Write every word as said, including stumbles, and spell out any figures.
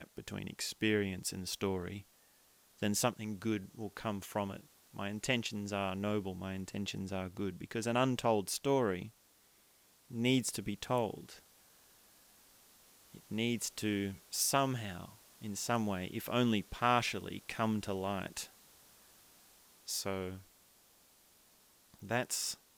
between experience and story, then something good will come from it. My intentions are noble, my intentions are good, because an untold story needs to be told. It needs to somehow, in some way, if only partially, come to light. So that's